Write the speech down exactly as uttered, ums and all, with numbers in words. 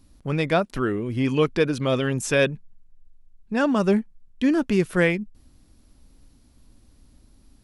When they got through, he looked at his mother and said, "Now, mother, do not be afraid.